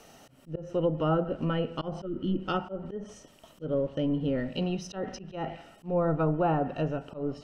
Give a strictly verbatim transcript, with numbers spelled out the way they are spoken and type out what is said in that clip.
this little bug might also eat off of this little thing here, and you start to get more of a web as opposed